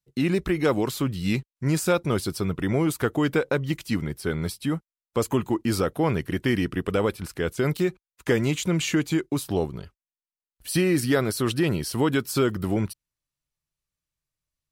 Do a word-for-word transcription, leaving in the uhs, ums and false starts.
или приговор судьи не соотносятся напрямую с какой-то объективной ценностью, поскольку и закон, и критерии преподавательской оценки в конечном счете условны. Все изъяны суждений сводятся к двум